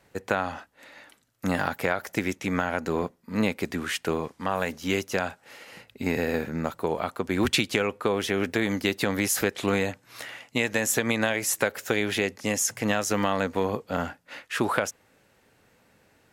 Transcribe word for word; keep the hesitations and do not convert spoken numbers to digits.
Tá nejaké aktivity má rado, niekedy už to malé dieťa je ako, akoby učiteľkou, že už druhým deťom vysvetľuje. Jeden seminarista, ktorý už je dnes kňazom alebo šúcha